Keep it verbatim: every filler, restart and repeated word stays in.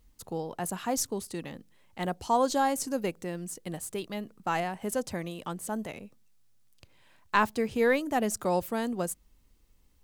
school as a high school student and apologized to the victims in a statement via his attorney on Sunday. After hearing that his girlfriend was